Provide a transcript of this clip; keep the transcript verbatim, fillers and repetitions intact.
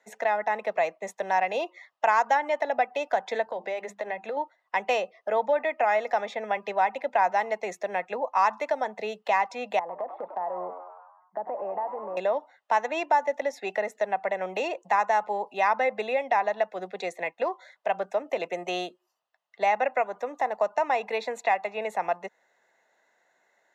తీసుకురావడానికి ప్రయత్నిస్తున్నారని, ప్రాధాన్యతల బట్టి ఖర్చులకు ఉపయోగిస్తున్నట్లు, అంటే రోబోట్ ట్రయల్ కమిషన్ వంటి వాటికి ప్రాధాన్యత ఇస్తున్నట్లు ఆర్థిక మంత్రి క్యాటీ గ్యాలగర్ చెప్పారు. గత ఏడాది మేలో పదవీ బాధ్యతలు స్వీకరిస్తున్నప్పటి నుండి దాదాపు యాభై బిలియన్ డాలర్ల పొదుపు చేసినట్లు ప్రభుత్వం తెలిపింది. లేబర్ ప్రభుత్వం తన కొత్త మైగ్రేషన్ స్ట్రాటజీని సమర్థి